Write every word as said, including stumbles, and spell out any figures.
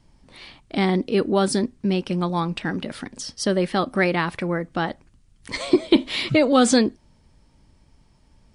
and it wasn't making a long-term difference. So they felt great afterward, but it wasn't